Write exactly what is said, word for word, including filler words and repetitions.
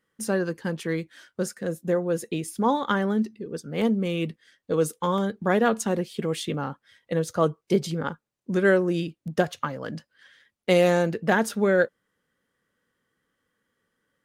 side of the country was because there was a small island. It was man-made. It was on right outside of Hiroshima, and it was called Dejima, literally Dutch island. And that's where